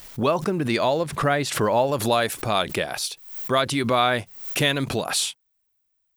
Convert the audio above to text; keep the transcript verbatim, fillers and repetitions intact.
Welcome to the All of Christ for All of Life podcast, brought to you by Canon Plus.